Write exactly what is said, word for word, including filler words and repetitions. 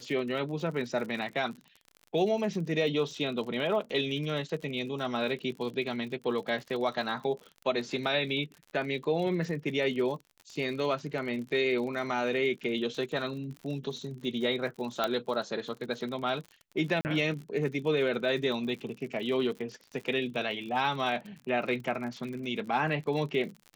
yo me puse a pensar, ven acá, ¿cómo me sentiría yo siendo, primero, el niño este teniendo una madre que hipotéticamente coloca este guacanajo por encima de mí? También, ¿cómo me sentiría yo siendo básicamente una madre que yo sé que en algún punto se sentiría irresponsable por hacer eso que está haciendo mal? Y también ese tipo de verdad, ¿de dónde crees que cayó? Yo que se cree el Dalai Lama, la reencarnación de Nirvana, es como que